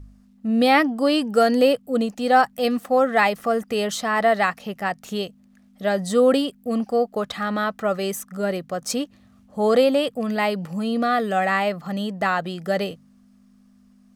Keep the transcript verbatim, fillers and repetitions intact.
म्याकगुइगनले उनीतिर M four rifle तेर्स्याएर राखेका थिए र जोडी उनको कोठामा प्रवेश गरेपछि होरेले उनलाई भुइँमा लडाए भनी दाबी गरे।